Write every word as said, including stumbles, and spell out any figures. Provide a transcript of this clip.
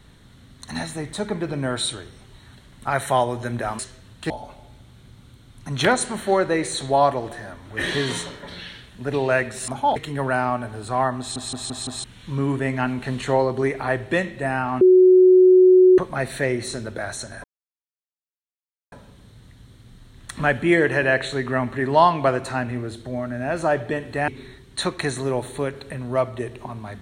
And as they took him to the nursery, I followed them down the hall. And just before they swaddled him with his little legs in the hall, kicking around and his arms moving uncontrollably, I bent down, put my face in the bassinet. My beard had actually grown pretty long by the time he was born, and as I bent down, he took his little foot and rubbed it on my